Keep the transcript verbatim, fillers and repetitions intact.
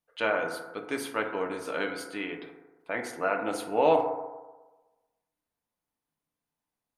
Jazz, but this record is oversteered. Thanks, Loudness War.